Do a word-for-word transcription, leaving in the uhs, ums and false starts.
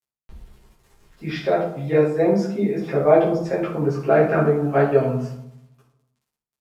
Die Stadt Wjasemski ist Verwaltungszentrum des gleichnamigen Rajons.